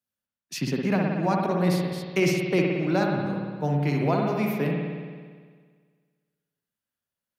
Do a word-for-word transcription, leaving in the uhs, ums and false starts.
Si se tiran cuatro meses especulando con que igual lo dice,